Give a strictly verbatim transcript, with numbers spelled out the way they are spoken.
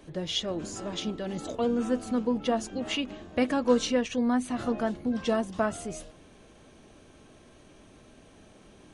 და შოუს ვაშინტონის ყველაზე ცნობილ ჯაზ კლუბში ბეკა გოჩიაშვილმა სახელგანთმულ ჯაზ ბასისტ